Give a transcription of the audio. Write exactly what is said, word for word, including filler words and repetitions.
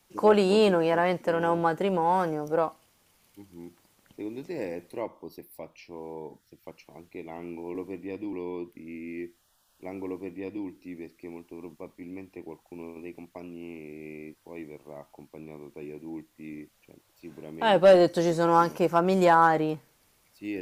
Piccolino, chiaramente non è un Esattamente. matrimonio, però Mhm. Secondo te è troppo se faccio, se faccio anche l'angolo per gli adulti, l'angolo per gli adulti, perché molto probabilmente qualcuno dei compagni poi verrà accompagnato dagli adulti, cioè eh, poi hai sicuramente. detto ci sono anche i familiari. Sì,